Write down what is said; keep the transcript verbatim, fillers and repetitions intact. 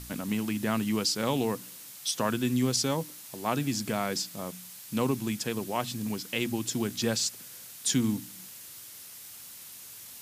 went immediately down to U S L or started in U S L. A lot of these guys, uh, notably Taylor Washington, was able to adjust to